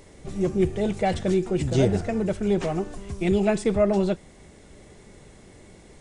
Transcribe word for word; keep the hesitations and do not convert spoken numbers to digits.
ये अपनी tell catch करने की कोशिश कर रहा है, जिसके अंदर डेफिनेटली प्रॉब्लम एनल ग्लैंड्स की प्रॉब्लम हो सकती है।